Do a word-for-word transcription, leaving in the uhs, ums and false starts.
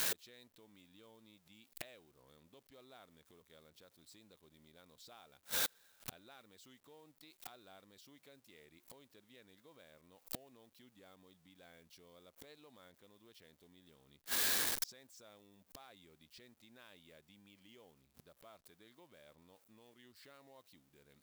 trecento milioni di euro. È un doppio allarme quello che ha lanciato il sindaco di Milano Sala. Allarme sui conti, allarme sui cantieri, o interviene il governo o non chiudiamo il bilancio. All'appello mancano duecento milioni. Senza un paio di centinaia di milioni da parte del governo non riusciamo a chiudere.